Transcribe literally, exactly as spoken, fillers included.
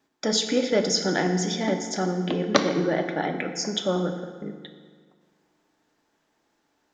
Das Spielfeld ist von einem Sicherheitszaun umgeben, der über etwa ein Dutzend Tore verfügt.